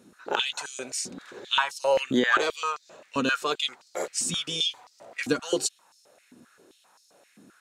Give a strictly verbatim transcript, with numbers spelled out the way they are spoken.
iTunes, iPhone, yeah. whatever, or their fucking C D, if they're old